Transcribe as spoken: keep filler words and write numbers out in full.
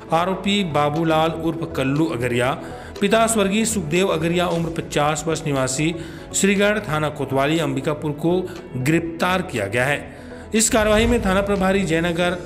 आरोपी बाबूलाल उर्फ कल्लू अगरिया, पिता स्वर्गीय सुखदेव अगरिया, उम्र पचास वर्ष, निवासी श्रीगढ़, थाना कोतवाली, अंबिकापुर को गिरफ्तार किया गया है। इस कार्रवाई में थाना प्रभारी जयनगर